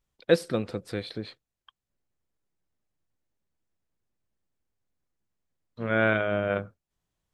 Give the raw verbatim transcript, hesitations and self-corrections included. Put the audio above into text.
Estland tatsächlich. Äh,